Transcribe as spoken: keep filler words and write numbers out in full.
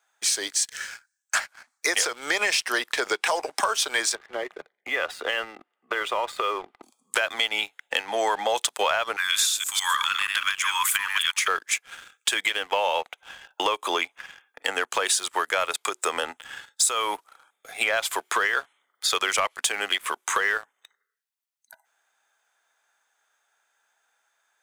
seats. It's yeah. a ministry to the total person, isn't it, Nathan? Yes, and there's also that many and more multiple avenues for an individual, a family, a church to get involved locally in their places where God has put them. And so he asked for prayer. So there's opportunity for prayer.